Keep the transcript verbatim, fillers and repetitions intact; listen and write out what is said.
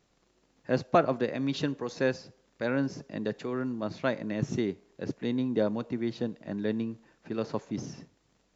as part of the admission process parents and their children must write an essay explaining their motivation and learning philosophies